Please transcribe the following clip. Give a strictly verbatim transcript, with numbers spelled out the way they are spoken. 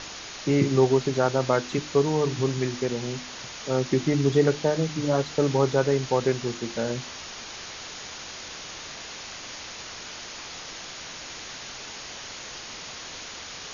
कि लोगों से ज़्यादा बातचीत करूं और घुल मिल के रहूं। अ, क्योंकि मुझे लगता है ना कि ये आजकल बहुत ज़्यादा इम्पोर्टेंट हो चुका है।